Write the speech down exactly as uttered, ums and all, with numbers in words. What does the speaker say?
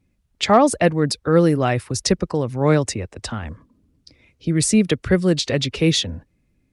Charles Edward's early life was typical of royalty at the time. He received a privileged education,